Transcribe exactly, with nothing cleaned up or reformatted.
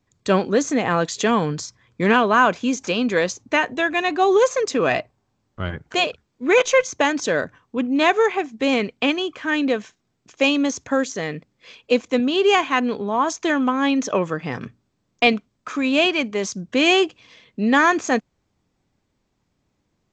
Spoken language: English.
don't listen to Alex Jones. You're not allowed. He's dangerous. That they're going to go listen to it. Right. They, Richard Spencer would never have been any kind of famous person if the media hadn't lost their minds over him and created this big nonsense